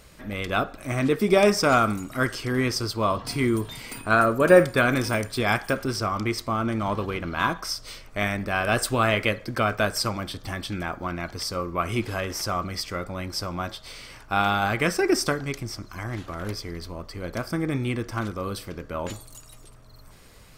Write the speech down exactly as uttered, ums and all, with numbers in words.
made up. And if you guys um, are curious as well too, uh, what I've done is I've jacked up the zombie spawning all the way to max, and uh, that's why I get got that so much attention that one episode, why you guys saw me struggling so much. uh, I guess I could start making some iron bars here as well too. I'm definitely gonna need a ton of those for the build.